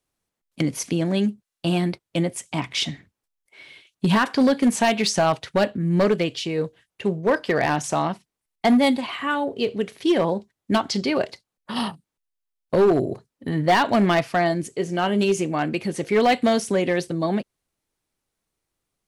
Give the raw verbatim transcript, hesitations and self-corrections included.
in its feeling and in its action. You have to look inside yourself to what motivates you to work your ass off, and then to how it would feel not to do it. Oh, that one, my friends, is not an easy one, because if you're like most leaders, the moment